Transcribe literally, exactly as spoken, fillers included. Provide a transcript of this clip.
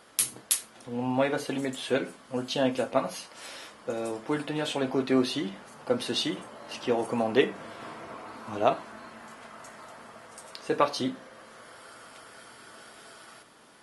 Moi il va s'allumer tout seul, on le tient avec la pince. Euh, vous pouvez le tenir sur les côtés aussi, comme ceci, ce qui est recommandé. Voilà. C'est parti.